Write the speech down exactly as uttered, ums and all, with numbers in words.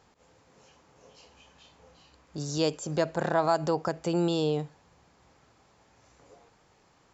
я тебя проводок отымею